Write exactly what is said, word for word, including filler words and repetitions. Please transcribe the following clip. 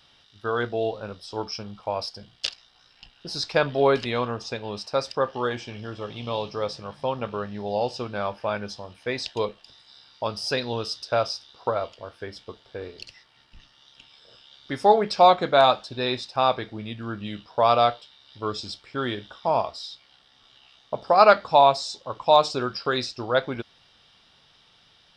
variable and absorption costing. This is Ken Boyd, the owner of Saint Louis Test Preparation. Here's our email address and our phone number, and you will also now find us on Facebook on Saint Louis Test Prep, our Facebook page. Before we talk about today's topic, we need to review product versus period costs. A product costs are costs that are traced directly to